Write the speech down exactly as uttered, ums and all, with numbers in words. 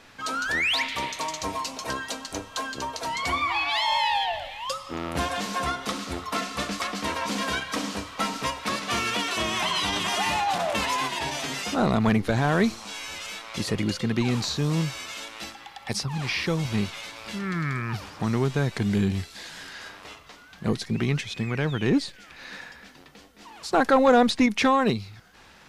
Well, I'm waiting for Harry. He said he was going to be in soon. Had something to show me. Hmm, wonder what that could be. No, it's going to be interesting, whatever it is. Let's knock on wood. I'm Steve Charney.